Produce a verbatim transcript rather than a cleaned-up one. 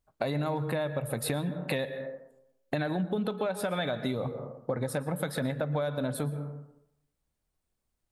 Hay una búsqueda de perfección que en algún punto puede ser negativo, porque ser perfeccionista puede tener sus